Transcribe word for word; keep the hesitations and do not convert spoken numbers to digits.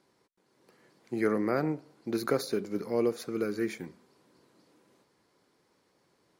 You're a man disgusted with all of civilization.